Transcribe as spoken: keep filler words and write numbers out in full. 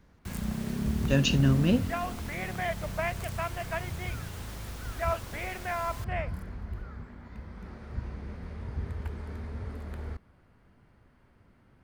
Don't you know me? क्या उस भीड़ में जो बैंक के सामने खड़ी थी? क्या उस भीड़ में आपने?